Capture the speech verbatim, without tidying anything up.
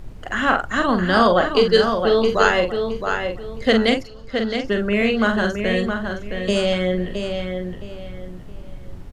I I don't know, I like, it don't just know, like, feels it just like feels like connect connect been marrying my been marrying husband, my husband, and and and